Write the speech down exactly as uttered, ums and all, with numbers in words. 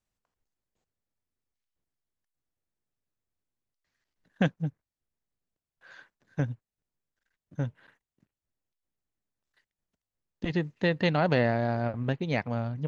thế, thế, thế, thế nói về à, mấy cái nhạc mà nhưng